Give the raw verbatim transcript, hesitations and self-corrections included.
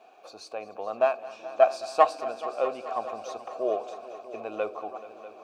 sustainable, and that, that sustenance will only come from support in the local